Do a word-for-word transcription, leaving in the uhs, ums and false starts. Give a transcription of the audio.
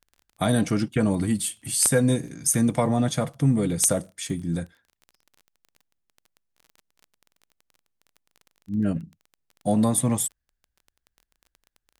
Aynen çocukken oldu. Hiç hiç sen de, senin de parmağına çarptın mı böyle sert bir şekilde? Bilmiyorum. Ondan sonra